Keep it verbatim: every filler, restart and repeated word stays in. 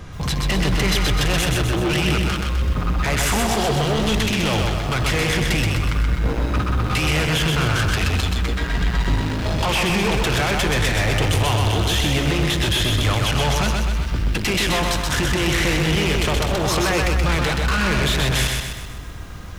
En de desbetreffende boer hielp. Hij vroeg om honderd kilo, maar kreeg er tien. Die hebben ze nageteld. Als je nu op de Ruitenweg rijdt of wandelt, zie je links de Sint-Jansbogen. Het is wat gedegenereerd, wat ongelijk, maar de aarde zijn